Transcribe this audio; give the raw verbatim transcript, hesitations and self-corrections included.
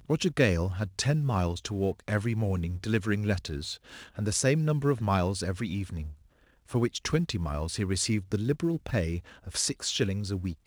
Roger Gale had ten miles to walk every morning delivering letters, and the same number of miles every evening, for which twenty miles he received the liberal pay of six shillings a week.